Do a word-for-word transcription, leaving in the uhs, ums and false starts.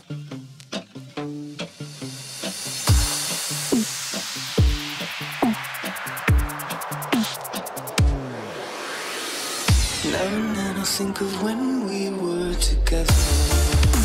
Now and then I think of when we were together.